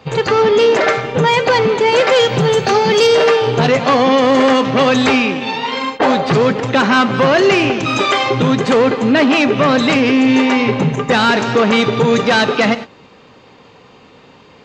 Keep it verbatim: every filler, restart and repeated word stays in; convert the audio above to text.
बोली मैं बन गई बिल्कुल भोली। अरे ओ भोली तू झूठ कहाँ बोली, तू झूठ नहीं बोली, प्यार को ही पूजा कह